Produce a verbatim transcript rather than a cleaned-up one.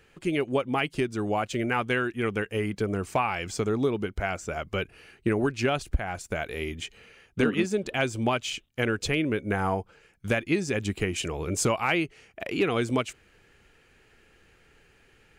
looking at what my kids are watching, and now they're, you know, they're eight and they're five, so they're a little bit past that. But, you know, we're just past that age. There mm-hmm. isn't as much entertainment now that is educational. And so I, you know, as much